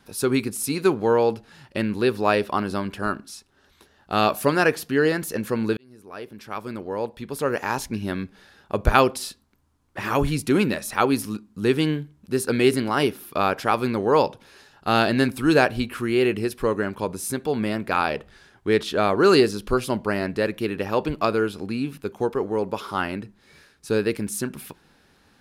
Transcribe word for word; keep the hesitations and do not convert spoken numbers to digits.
so he could see the world and live life on his own terms. Uh, from that experience and from living his life and traveling the world, people started asking him about how he's doing this, how he's li- living this amazing life, uh, traveling the world. Uh, and then through that, he created his program called the Simple Man Guide, which uh, really is his personal brand dedicated to helping others leave the corporate world behind so that they can simplify